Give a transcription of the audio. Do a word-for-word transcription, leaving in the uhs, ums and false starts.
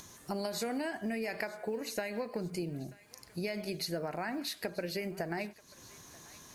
En la zona no hi ha cap curs d'aigua continu, hi ha llits de barrancs que presenten aigua.